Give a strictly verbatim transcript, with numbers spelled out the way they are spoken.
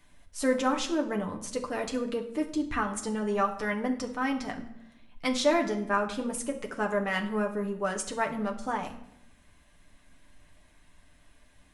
Sir Joshua Reynolds declared he would give fifty pounds to know the author and meant to find him, and Sheridan vowed he must get the clever man, whoever he was, to write him a play.